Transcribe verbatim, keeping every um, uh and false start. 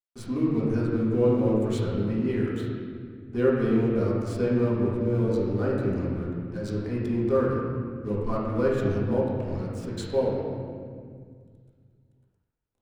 This movement has been going on for seventy years, there being about the same number of mills in nineteen hundred as in eighteen thirty, though population had multiplied sixfold.